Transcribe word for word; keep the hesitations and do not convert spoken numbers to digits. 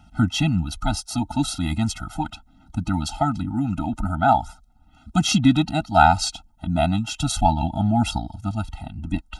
Her chin was pressed so closely against her foot that there was hardly room to open her mouth, but she did it at last, and managed to swallow a morsel of the left-hand bit.